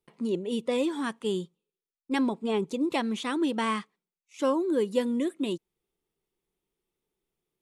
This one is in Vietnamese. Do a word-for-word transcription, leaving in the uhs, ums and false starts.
nhiệm y tế Hoa Kỳ. Năm một nghìn chín trăm sáu mươi ba, số người dân nước này